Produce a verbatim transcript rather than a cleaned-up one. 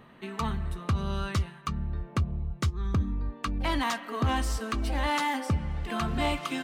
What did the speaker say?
You want to hold ya. Mm. And I go out so just don't make you